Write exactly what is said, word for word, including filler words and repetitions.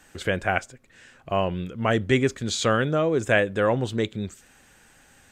It's fantastic. Um, my biggest concern, though, is that they're almost making